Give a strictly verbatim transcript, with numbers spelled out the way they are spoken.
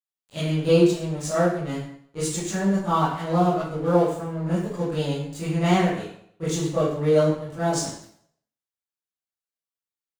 and engaging in this argument is to turn the thought and love of the world from a mythical being to humanity, which is both real and present.